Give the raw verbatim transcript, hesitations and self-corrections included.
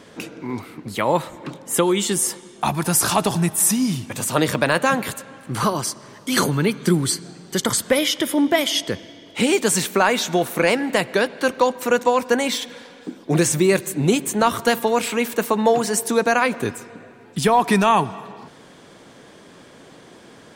Ja, so ist es. Aber das kann doch nicht sein. Ja, das habe ich eben auch gedacht. Was? Ich komme nicht raus. Das ist doch das Beste vom Besten. Hey, das ist Fleisch, das fremden Göttern geopfert worden ist. Und es wird nicht nach den Vorschriften von Moses zubereitet. Ja, genau.